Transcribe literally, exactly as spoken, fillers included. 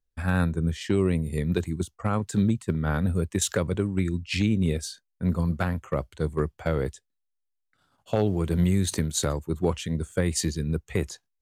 hand and assuring him that he was proud to meet a man who had discovered a real genius and gone bankrupt over a poet. Hallward amused himself with watching the faces in the pit